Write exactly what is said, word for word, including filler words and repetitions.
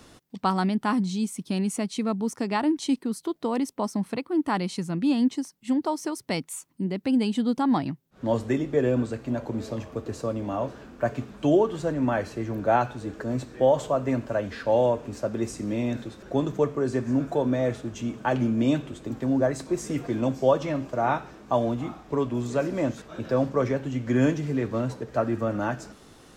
O parlamentar disse que a iniciativa busca garantir que os tutores possam frequentar estes ambientes junto aos seus pets, independente do tamanho. Nós deliberamos aqui na Comissão de Proteção Animal para que todos os animais, sejam gatos e cães, possam adentrar em shopping, estabelecimentos. Quando for, por exemplo, num comércio de alimentos, tem que ter um lugar específico, ele não pode entrar aonde produz os alimentos. Então é um projeto de grande relevância, deputado Ivan Nates.